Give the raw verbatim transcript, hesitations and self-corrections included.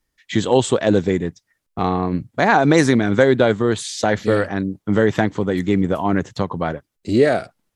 she's also elevated. Um, but yeah, amazing, man. Very diverse cipher, yeah. and I'm very thankful that you gave me the honor to talk about it. Yeah.